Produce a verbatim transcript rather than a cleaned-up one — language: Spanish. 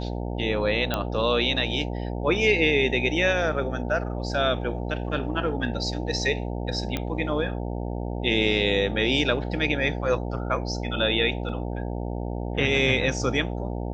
Qué bueno, todo bien aquí. Oye, eh, te quería recomendar, o sea, preguntar por alguna recomendación de serie que hace tiempo que no veo. Eh, me vi, la última que me vi fue Doctor House, que no la había visto nunca eh, en su tiempo.